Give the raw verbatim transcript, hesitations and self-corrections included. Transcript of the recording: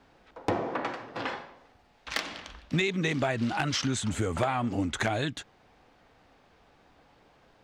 Neben den beiden Anschlüssen für warm und kalt